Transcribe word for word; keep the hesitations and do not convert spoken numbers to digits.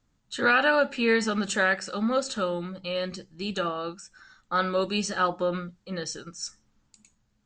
Jurado appears on the tracks "Almost Home" and "The Dogs" on Moby's album "Innocence".